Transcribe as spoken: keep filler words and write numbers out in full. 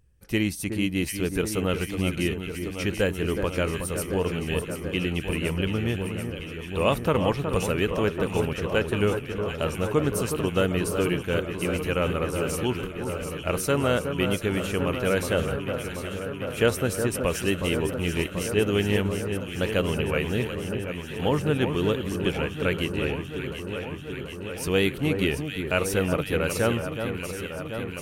Характеристики и действия персонажа книги читателю покажутся спорными или неприемлемыми, то автор может посоветовать такому читателю ознакомиться с трудами историка и ветерана разведслужб Арсена Бениковича Мартиросяна, в частности, с последней его книгой «Исследованием. Накануне войны. Можно ли было избежать трагедии?». В своей книге Арсен Мартиросян